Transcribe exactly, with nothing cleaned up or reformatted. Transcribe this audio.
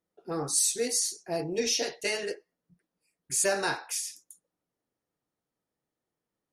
en Suisse à Neuchâtel Xamax.